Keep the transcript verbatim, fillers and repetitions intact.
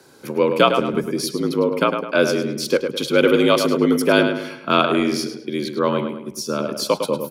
for World Cup, and with this Women's World Cup, as in step with just about everything else in the women's game, uh, it is it is growing its uh, its socks off.